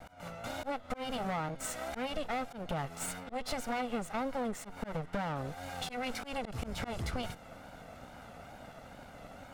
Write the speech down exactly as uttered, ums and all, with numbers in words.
what Brady wants, Brady often gets, which is why his ongoing support of Brown. She retweeted a contrite tweet